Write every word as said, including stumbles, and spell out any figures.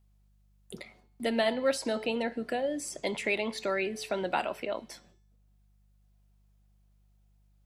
The men were smoking their hookahs and trading stories from the battlefield.